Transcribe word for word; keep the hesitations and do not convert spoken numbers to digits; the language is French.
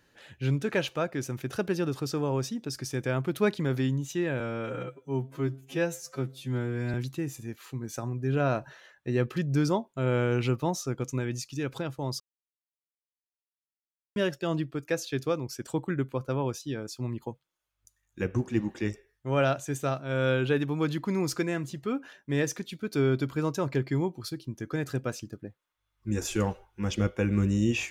Je ne te cache pas que ça me fait très plaisir de te recevoir aussi, parce que c'était un peu toi qui m'avais initié euh, au podcast quand tu m'avais invité. C'était fou, mais ça remonte déjà à, il y a plus de deux ans, euh, je pense, quand on avait discuté la première fois ensemble. Première expérience du podcast chez toi, donc c'est trop cool de pouvoir t'avoir aussi euh, sur mon micro. La boucle est bouclée. Voilà, c'est ça. Euh, j'allais dire, bon, moi, du coup, nous, on se connaît un petit peu, mais est-ce que tu peux te, te présenter en quelques mots pour ceux qui ne te connaîtraient pas, s'il te plaît ? Bien sûr. Moi, je m'appelle Moni, je